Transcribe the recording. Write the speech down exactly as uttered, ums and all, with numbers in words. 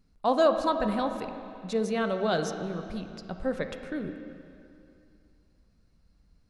Although plump and healthy, Josiana was, we repeat, a perfect prude.